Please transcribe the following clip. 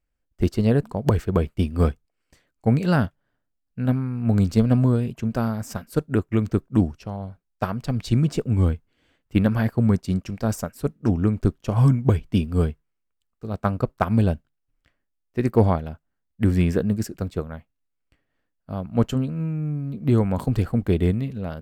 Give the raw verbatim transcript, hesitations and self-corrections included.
thì trên trái đất có bảy phẩy bảy tỷ người. Có nghĩa là năm một nghìn chín trăm năm mươi ấy, chúng ta sản xuất được lương thực đủ cho tám trăm chín mươi triệu người. Thì năm hai không một chín chúng ta sản xuất đủ lương thực cho hơn bảy tỷ người, tức là tăng gấp tám mươi lần. Thế thì câu hỏi là điều gì dẫn đến cái sự tăng trưởng này? À, một trong những, những điều mà không thể không kể đến ấy là